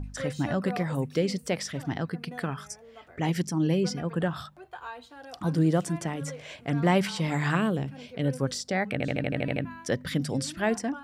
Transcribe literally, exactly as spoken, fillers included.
Het geeft mij elke keer hoop. Deze tekst geeft mij elke keer kracht. Blijf het dan lezen, elke dag. Al doe je dat een tijd. En blijf het je herhalen. En het wordt sterk en het begint te ontspruiten.